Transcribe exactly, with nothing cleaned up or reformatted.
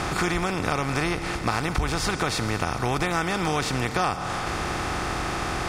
그림은 여러분들이 많이 보셨을 것입니다. 로댕하면 무엇입니까?